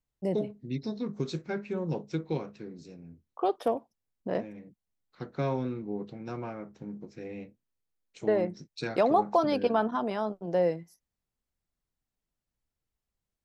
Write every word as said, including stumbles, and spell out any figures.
네네. 꼭 미국을 고집할 필요는 없을 것 같아요, 이제는. 그렇죠. 네. 네. 가까운 뭐 동남아 같은 곳에 좋은 네. 국제학교 같은 데를 영어권이기만 하면, 네.